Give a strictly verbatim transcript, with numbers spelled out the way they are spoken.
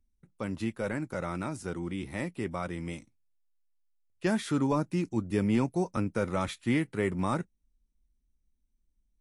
पंजीकरण कराना जरूरी है के बारे में। क्या शुरुआती उद्यमियों को अंतर्राष्ट्रीय ट्रेडमार्क